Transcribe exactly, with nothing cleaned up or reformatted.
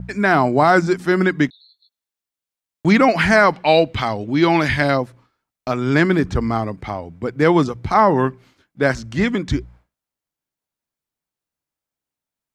Now, why is it feminine? Because we don't have all power. We only have a limited amount of power. But there was a power that's given to